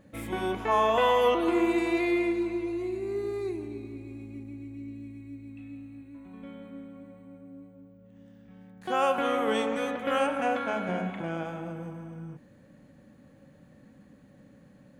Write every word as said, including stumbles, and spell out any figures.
Covering the ground.